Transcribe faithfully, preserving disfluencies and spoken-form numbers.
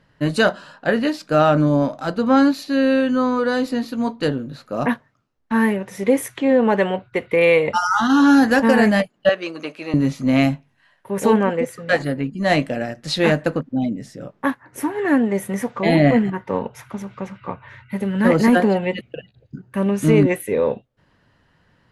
え、じゃあ、あれですか、あの、アドバンスのライセンス持ってるんですか？あ、はい、私レスキューまで持ってて、ああ、だからはい、ナイトダイビングできるんですね。こう、そうなんオープンとかですね。じゃできないから、私はやっあ、たことないんですよ。あ、そうなんですね。そっか、オープンええ。だと、そっかそっかそっか。え、でもナイ、そう、ナイトもめ、さんじゅうメートル。楽しいうん。ですよ。